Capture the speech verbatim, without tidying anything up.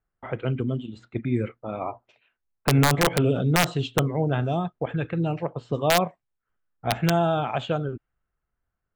واحد عنده مجلس كبير، فكنا نروح الناس يجتمعون هناك، واحنا كنا نروح الصغار احنا عشان